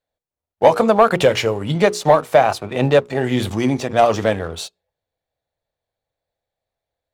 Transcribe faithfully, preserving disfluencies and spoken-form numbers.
Welcome to Marketech Show, where you can get smart fast with in-depth interviews of leading technology vendors.